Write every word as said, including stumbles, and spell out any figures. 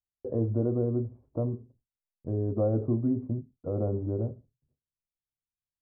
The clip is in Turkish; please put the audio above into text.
Ezbere dayalı bir sistem e, dayatıldığı için öğrencilere